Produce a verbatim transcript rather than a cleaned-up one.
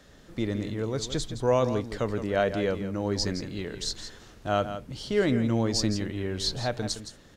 beat in the ear, let's just broadly cover the idea of noise in the ears. Uh, hearing noise in your ears happens